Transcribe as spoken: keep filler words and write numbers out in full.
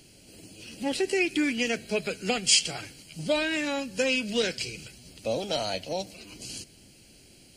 What are they doing in a pub at lunchtime? Why aren't they working? Bone idle.